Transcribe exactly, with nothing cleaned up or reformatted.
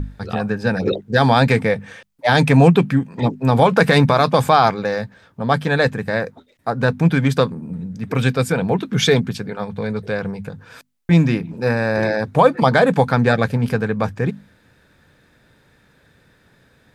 macchine del genere. Vediamo anche che è anche molto più, una, una volta che hai imparato a farle, una macchina elettrica è, dal punto di vista di progettazione, molto più semplice di un'auto endotermica. Quindi eh, poi magari può cambiare la chimica delle batterie,